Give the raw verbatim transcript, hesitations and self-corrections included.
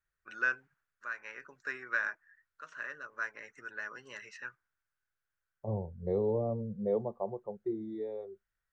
mình lên vài ngày ở công ty và có thể là vài ngày thì mình làm ở nhà thì sao? Ồ, nếu um, nếu mà có một công ty